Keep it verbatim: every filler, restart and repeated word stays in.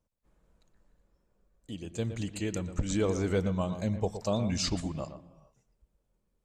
Il est impliqué dans plusieurs événements importants du shogunat.